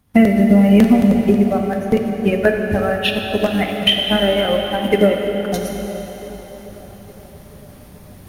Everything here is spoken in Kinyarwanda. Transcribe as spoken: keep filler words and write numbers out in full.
bibayeho mu gihe bamaze igihe batabasha kubona imishahara yabo kandi bari ku kazi.